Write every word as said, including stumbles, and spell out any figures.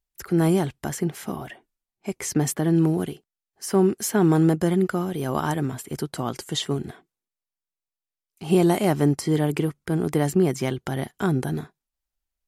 att kunna hjälpa sin far, häxmästaren Mori, som samman med Berengaria och Armas är totalt försvunna. Hela äventyrargruppen och deras medhjälpare, andarna,